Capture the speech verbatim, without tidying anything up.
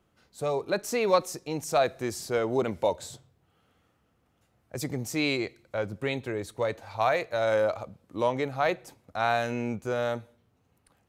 So let's see what's inside this uh, wooden box. As you can see, uh, the printer is quite high, uh, long in height, and uh,